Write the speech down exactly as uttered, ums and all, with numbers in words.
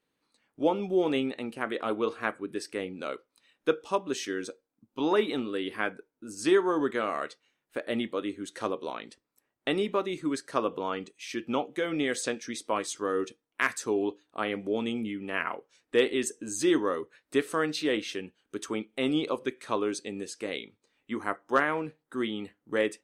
One warning and caveat I will have with this game though. The publishers blatantly had zero regard for anybody who's colorblind. Anybody who is colorblind should not go near Century Spice Road at all. I am warning you now. There is zero differentiation between any of the colors in this game. You have brown, green, red,